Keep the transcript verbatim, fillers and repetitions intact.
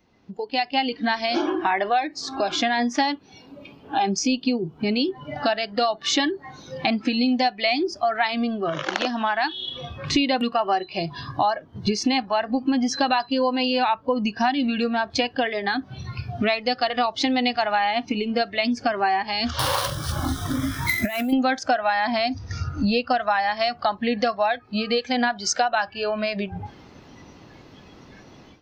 वो क्या क्या लिखना है, hard words, question answer, MCQ यानी correct the option and filling the blanks और राइमिंग वर्ड। ये हमारा थ्री डब्ल्यू का वर्क है। और जिसने वर्कबुक में जिसका बाकी है वो मैं ये आपको दिखा रही वीडियो में, आप चेक कर लेना। राइट द करेक्ट ऑप्शन मैंने करवाया है, फिलिंग द ब्लैंक्स करवाया है, राइमिंग वर्ड्स करवाया है, ये करवाया है, कंप्लीट द वर्ड, ये देख लेना आप जिसका बाकी है वो मैं